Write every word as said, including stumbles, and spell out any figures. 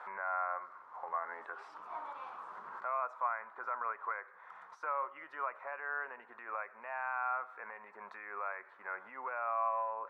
Um, hold on, let me just... Oh, that's fine, because I'm really quick. So you could do like header, and then you could do like nav, and then you can do like, you know, U L,